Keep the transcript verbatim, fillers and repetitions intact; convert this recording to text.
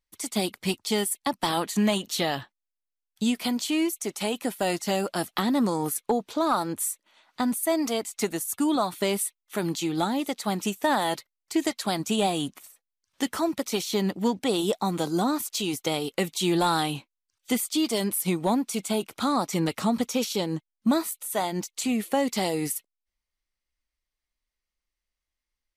to take pictures about nature. You can choose to take a photo of animals or plants and send it to the school office from July the twenty-third to the twenty-eighth. The competition will be on the last Tuesday of July. The students who want to take part in the competition must send two photos.